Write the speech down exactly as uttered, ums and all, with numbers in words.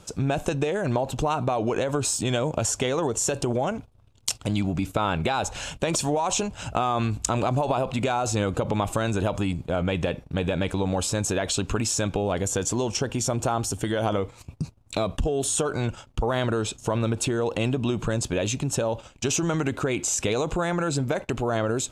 method there and multiply it by whatever, you know, a scalar with set to one, and you will be fine. Guys, thanks for watching. Um, I'm, I'm hope I helped you guys. You know, a couple of my friends that helped me uh, made that made that make a little more sense. It's actually pretty simple. Like I said, it's a little tricky sometimes to figure out how to uh, pull certain parameters from the material into blueprints. But as you can tell, just remember to create scalar parameters and vector parameters